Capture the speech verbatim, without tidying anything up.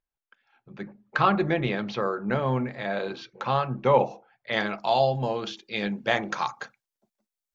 The condominiums are known as condo and almost in Bangkok.